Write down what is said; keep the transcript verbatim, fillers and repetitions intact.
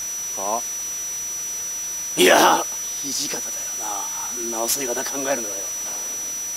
かいや土方だよな。あんな遅い方考えるのよ。